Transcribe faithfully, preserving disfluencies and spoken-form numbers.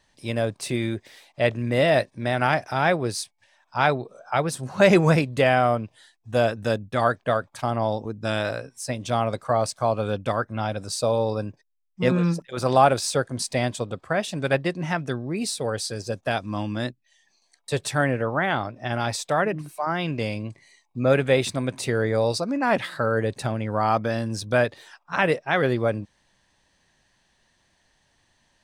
you know, to admit, man, I, I was, I, I was way, way down the, the dark, dark tunnel with the Saint John of the Cross called it a dark night of the soul. And it mm. was, it was a lot of circumstantial depression, but I didn't have the resources at that moment to turn it around. And I started finding motivational materials. I mean, I'd heard of Tony Robbins, but I, I really wasn't